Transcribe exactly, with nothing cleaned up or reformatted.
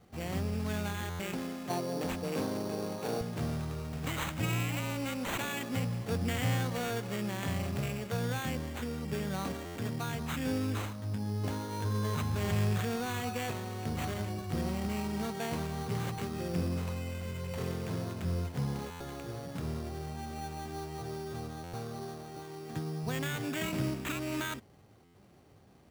Again will I make that mistake. This feeling inside me could never deny me the right to belong if I choose. And this pleasure I get from say winning the bet is to lose. When I'm drinking my